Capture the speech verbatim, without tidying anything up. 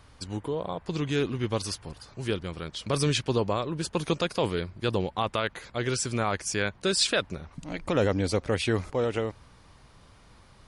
Facebooku, a po drugie lubię bardzo sport. Uwielbiam wręcz. Bardzo mi się podoba. Lubię sport kontaktowy. Wiadomo, atak, agresywne akcje. To jest świetne. No i kolega mnie zaprosił. Powiedział,